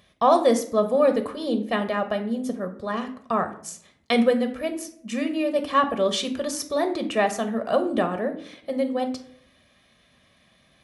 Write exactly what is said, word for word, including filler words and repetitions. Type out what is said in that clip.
All this Blauvor the queen found out by means of her black arts, and when the prince drew near the capital she put a splendid dress on her own daughter and then went